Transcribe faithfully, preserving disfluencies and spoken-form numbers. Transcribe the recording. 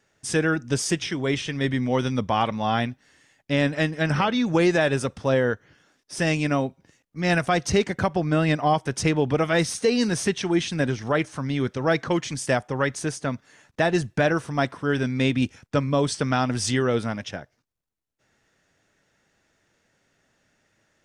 consider the situation maybe more than the bottom line? And and and how do you weigh that as a player, saying, you know, man, if I take a couple million off the table, but if I stay in the situation that is right for me with the right coaching staff, the right system, that is better for my career than maybe the most amount of zeros on a check?